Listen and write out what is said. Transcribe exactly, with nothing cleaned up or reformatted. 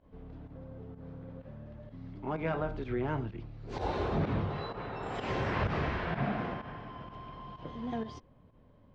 All I got left is reality. Never